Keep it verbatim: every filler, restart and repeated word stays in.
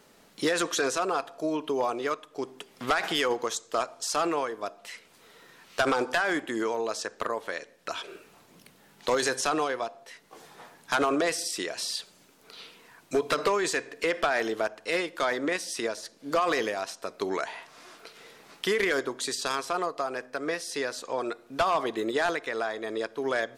Jeesuksen sanat kuultuaan jotkut väkijoukosta sanoivat, tämän täytyy olla se profeetta. Toiset sanoivat, hän on Messias. Mutta toiset epäilivät, ei kai Messias Galileasta tule. Kirjoituksissahan sanotaan, että Messias on Daavidin jälkeläinen ja tulee